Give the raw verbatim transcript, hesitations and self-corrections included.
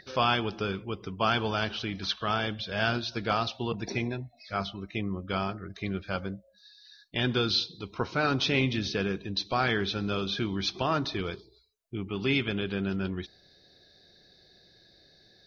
what the what the Bible actually describes as the gospel of the kingdom, gospel of the kingdom of God or the kingdom of heaven, and does the profound changes that it inspires in those who respond to it, who believe in it, and, and then